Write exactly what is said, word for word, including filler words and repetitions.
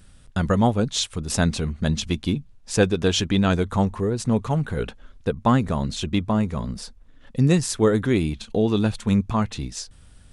Abramovich, for the Center Mensheviki, said that there should be neither conquerors nor conquered, that bygones should be bygones. In this were agreed all the left-wing parties.